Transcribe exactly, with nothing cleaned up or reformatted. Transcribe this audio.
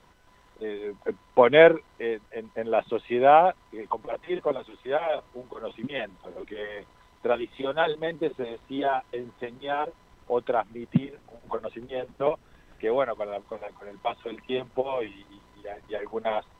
eh, poner en, en, en la sociedad, eh, compartir con la sociedad un conocimiento, lo que tradicionalmente se decía enseñar o transmitir un conocimiento, que bueno, con, la, con, la, con el paso del tiempo y, y, y algunas